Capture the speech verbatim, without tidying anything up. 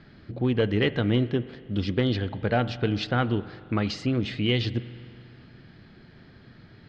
Cuida diretamente dos bens recuperados pelo Estado, mas sim os fiéis de